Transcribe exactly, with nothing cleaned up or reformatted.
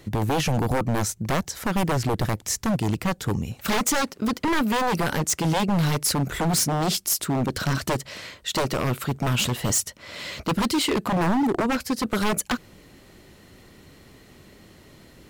Bewegung geworden ist, dat verrät das direkt Angelika Thome. Freizeit wird immer weniger als Gelegenheit zum bloßen Nichtstun betrachtet, stellte Alfred Marshall fest. Der britische Ökonom beobachtete bereits